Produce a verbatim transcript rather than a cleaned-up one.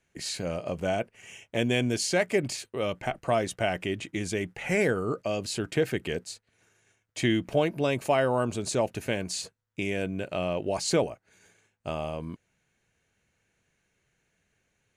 uh, of that. And then the second uh, pa- prize package is a pair of certificates to Point Blank Firearms and Self-Defense in uh, Wasilla. Um,